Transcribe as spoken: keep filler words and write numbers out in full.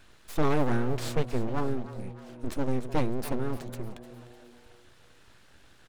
Fly around shrieking wildly until they have gained some altitude.